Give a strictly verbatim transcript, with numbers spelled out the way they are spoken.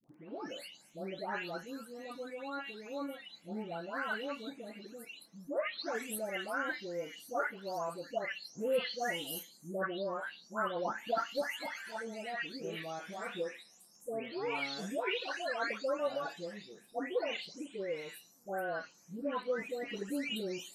When the Bible like this, you know, when you want to, you want to, and he's like, nah, you don't get to do. Break you know, the mindset, first of all, because we're saying, number one, I don't know what, what, what, what, what, what, what, in my pocket. So, yeah, yeah, you don't know, like, don't know what, and then, he says, uh, you don't bring things to the beach means,